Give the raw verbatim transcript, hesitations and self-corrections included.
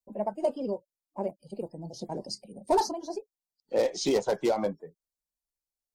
Pero a partir de aquí digo, a ver, que yo quiero que el mundo sepa lo que escribo. ¿Fue más o menos así? Eh, sí, efectivamente.